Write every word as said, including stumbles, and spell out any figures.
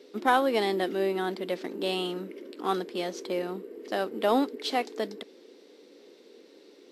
I'm probably going to end up moving on to a different game on the P S two. So don't check the door.